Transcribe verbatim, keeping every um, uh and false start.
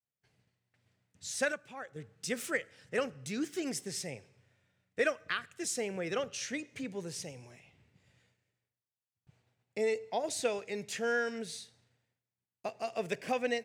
Set apart. They're different. They don't do things the same. They don't act the same way. They don't treat people the same way. And it also, in terms of the covenant